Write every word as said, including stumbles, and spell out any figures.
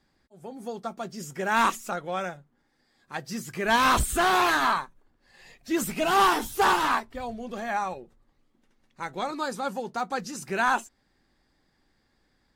Vamos voltar pra desgraça agora. A desgraça! Desgraça! Que é o mundo real. Agora nós vai voltar pra desgraça.